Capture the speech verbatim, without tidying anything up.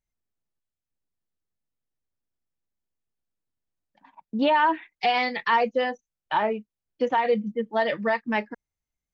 Yeah, and I just I decided to just let it wreck my